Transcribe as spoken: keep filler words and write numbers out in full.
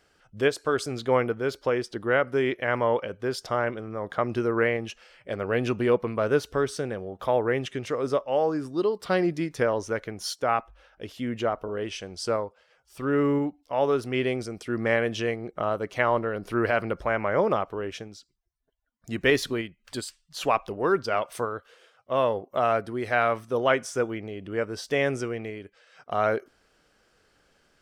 this person's going to this place to grab the ammo at this time, and then they'll come to the range, and the range will be opened by this person, and we'll call range control. There's all these little tiny details that can stop a huge operation. So through all those meetings and through managing uh, the calendar and through having to plan my own operations, you basically just swap the words out for, oh, uh, do we have the lights that we need? Do we have the stands that we need? Uh,